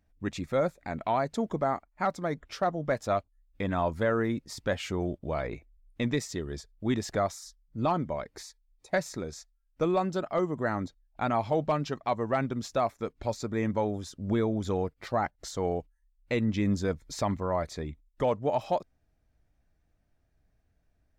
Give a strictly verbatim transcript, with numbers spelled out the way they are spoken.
Richie Firth and I talk about how to make travel better in our very special way. In this series, we discuss Lime bikes, Teslas, the London Overground, and a whole bunch of other random stuff that possibly involves wheels or tracks or engines of some variety. God, what a hot...